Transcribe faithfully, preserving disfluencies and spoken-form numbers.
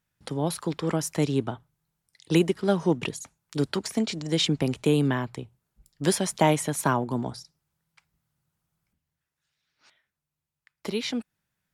Lietuvos kultūros taryba. Leidykla Hubris. du tūkstančiai dvidešimt penktieji metai. Visos teisės saugomos. trys šimtai